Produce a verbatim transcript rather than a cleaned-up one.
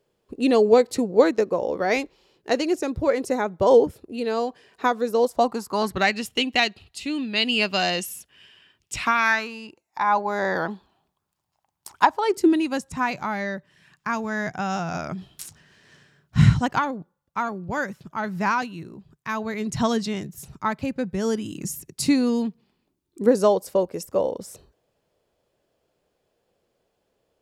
you know, work toward the goal, right? I think it's important to have both, you know, have results focused goals. But I just think that too many of us tie our, I feel like too many of us tie our, our, uh, like our, our worth, our value, our intelligence, our capabilities to results focused goals.